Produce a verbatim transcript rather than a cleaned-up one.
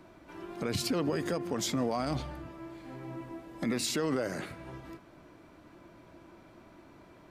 But I still wake up once in a while, and it's still there.